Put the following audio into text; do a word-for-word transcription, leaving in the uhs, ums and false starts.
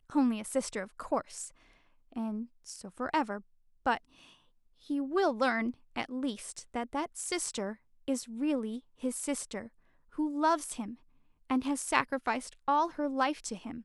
Only a sister, of course, and so forever, but he will learn, at least, that that sister is really his sister, who loves him and has sacrificed all her life to him.